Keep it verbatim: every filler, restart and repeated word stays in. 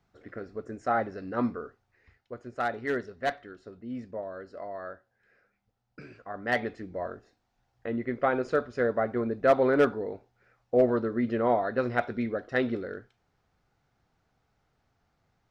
because what's inside is a number. What's inside of here is a vector, so these bars are, are magnitude bars. And you can find the surface area by doing the double integral over the region R. It doesn't have to be rectangular.